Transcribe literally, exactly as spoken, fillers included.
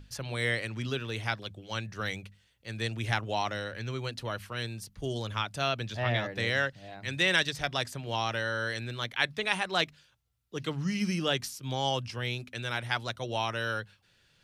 somewhere, and we literally had like one drink, and then we had water, and then we went to our friend's pool and hot tub and just there hung out there. Yeah. And then I just had like some water, and then like I think I had like like a really like small drink, and then I'd have like a water.